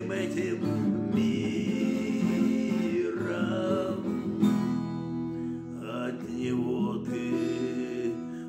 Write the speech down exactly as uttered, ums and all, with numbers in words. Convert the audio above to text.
этим миром, от него ты